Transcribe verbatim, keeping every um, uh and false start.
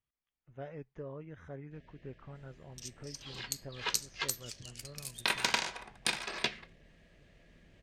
و ادعای خرید کودکان از آمریکای جنوبی توسط ثروتمندان آمریکا